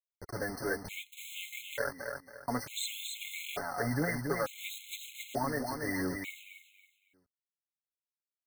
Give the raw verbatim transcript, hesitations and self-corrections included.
put into it. How much are you doing? Are you doing? Want it to